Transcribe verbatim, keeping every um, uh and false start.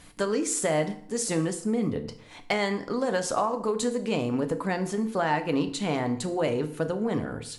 The least said, the soonest mended, and let us all go to the game with the crimson flag in each hand to wave for the winners.